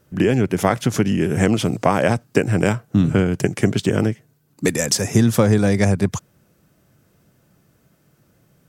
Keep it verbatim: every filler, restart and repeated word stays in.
bliver han jo de facto, fordi Hamilton bare er den, han er. Mm. Øh, den kæmpe stjerne, ikke? Men det er altså held for heller ikke at have det